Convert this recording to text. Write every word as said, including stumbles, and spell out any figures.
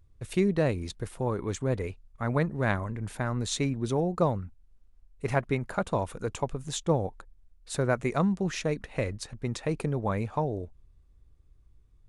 A few days before it was ready, I went round and found the seed was all gone. It had been cut off at the top of the stalk, so that the umbel-shaped heads had been taken away whole.